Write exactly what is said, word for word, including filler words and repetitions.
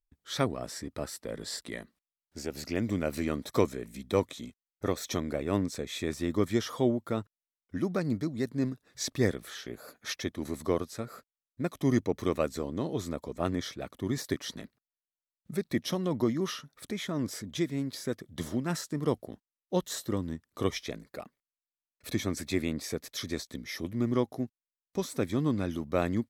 szałasy pasterskie. Ze względu na wyjątkowe widoki rozciągające się z jego wierzchołka, Lubań był jednym z pierwszych szczytów w Gorcach, na który poprowadzono oznakowany szlak turystyczny. Wytyczono go już w tysiąc dziewięćset dwunastym roku od strony Krościenka. W tysiąc dziewięćset trzydziestym siódmym roku postawiono na Lubaniu